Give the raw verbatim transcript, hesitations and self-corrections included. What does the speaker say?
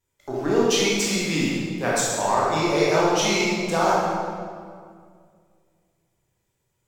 Realg T V. That's R E A L G dot